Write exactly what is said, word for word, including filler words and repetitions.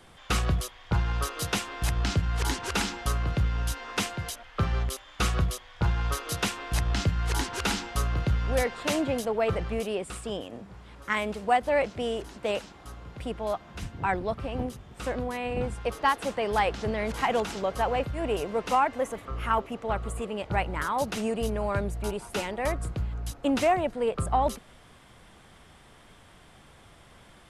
We're changing the way that beauty is seen, and whether it be they, people are looking certain ways, if that's what they like, then they're entitled to look that way. Beauty, regardless of how people are perceiving it right now, beauty norms, beauty standards, invariably it's all